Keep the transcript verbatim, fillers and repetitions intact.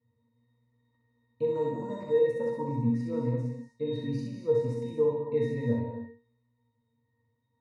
En algunas de estas jurisdicciones, el suicidio asistido es legal.